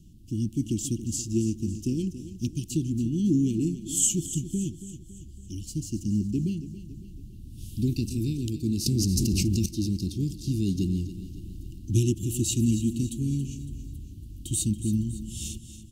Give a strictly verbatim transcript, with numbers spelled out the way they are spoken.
pour un peu qu'elle soit considérée comme telle, à partir du moment où elle est sur ton corps. Alors ça, c'est un autre débat. Donc à travers la reconnaissance d'un statut d'artisan tatoueur, qui va y gagner? Ben, les professionnels du tatouage, tout simplement.